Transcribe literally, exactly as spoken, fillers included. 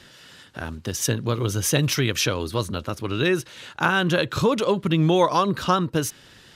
Um, the, well, it was a century of shows, wasn't it? That's what it is. And uh, could opening more on campus